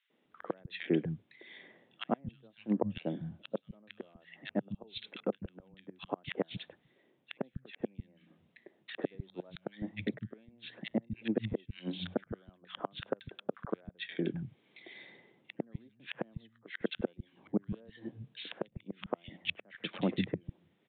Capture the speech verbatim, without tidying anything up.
Gratitude. I am Justin Barson, a son of God, and the host of the Know and Do podcast. Thanks for tuning in. Today's lesson, experience, and invitation centered around the concept of gratitude. In a recent family scripture study, we read Second Nephi chapter twenty-two,